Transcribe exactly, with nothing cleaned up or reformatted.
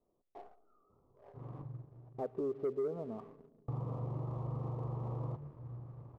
А ты еще беременна?